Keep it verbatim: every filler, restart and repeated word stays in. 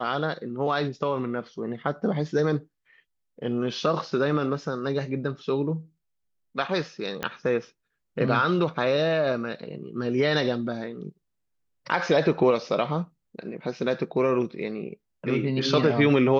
على ان هو عايز يطور من نفسه. يعني حتى بحس دايما ان الشخص دايما مثلا ناجح جدا في شغله، بحس يعني احساس يبقى امم. عنده حياه م- يعني مليانه جنبها يعني. عكس لعيبه الكوره الصراحه، يعني بحس لعيبه الكوره روت- يعني ال- روتينيين، الشاطر اه. فيهم اللي هو